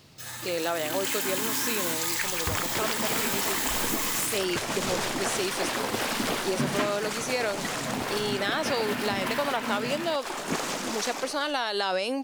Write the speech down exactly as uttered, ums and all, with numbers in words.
que la vayan a boicotear en los cines, y como que vamos solamente a release safe, the, the safest. Y eso fue lo que hicieron. Y nada, so, la gente cuando la está viendo, muchas personas la, la ven